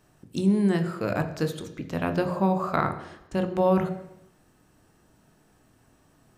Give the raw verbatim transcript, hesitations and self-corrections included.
innych artystów, Petera de Hocha, Ter Borch,